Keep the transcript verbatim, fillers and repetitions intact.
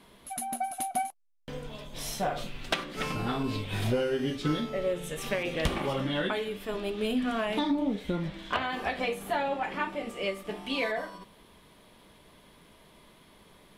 So. Sounds very good to me. It is, it's very good. What a marriage. Are you filming me? Hi. I'm always filming. Um, okay, so what happens is the beer